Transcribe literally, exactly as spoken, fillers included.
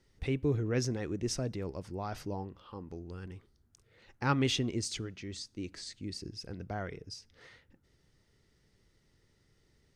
people who resonate with this ideal of lifelong humble learning. Our mission is to reduce the excuses and the barriers.